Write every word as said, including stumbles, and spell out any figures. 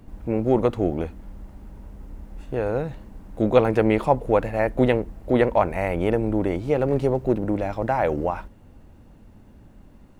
มึงพูดก็ถูกเลยเฮ้ยกูกำลังจะมีครอบครัวแท้ๆกูยังกูยังอ่อนแออย่างนี้เลยมึงดูดิเฮียแล้วมึงคิดว่ากูจะดูแลเขาได้หรอวะ